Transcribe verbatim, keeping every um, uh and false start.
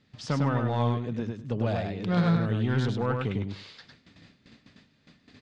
somewhere along the, the way, uh-huh. in our years of working,